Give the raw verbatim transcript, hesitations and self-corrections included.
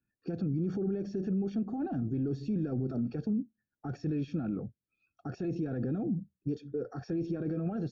ምክንያቱም ዩኒፎርምሊ አክሰለሬትድ ሞሽን ከሆነ ቬሎሲቲ ይለዋወጣል ምክንያቱም አክሰለሬሽን አለው አክሰለሬት ያደረገ ነው አክሰለሬት ያደረገ ነው ማለት